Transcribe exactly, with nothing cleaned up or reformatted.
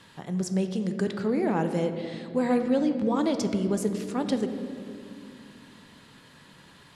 and was making a good career out of it. Where I really wanted to be was in front of the